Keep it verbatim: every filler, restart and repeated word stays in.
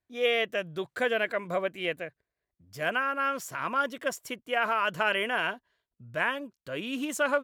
एतत् दुःखजनकं भवति यत् जनानां सामाजिकस्थित्याः आधारेण ब्याङ्क् तैः सह